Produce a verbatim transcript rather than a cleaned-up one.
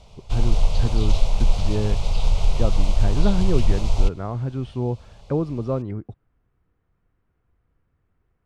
他就他就就直接要离开，就是他很有原则。然后他就说：“哎，我怎么知道你会？”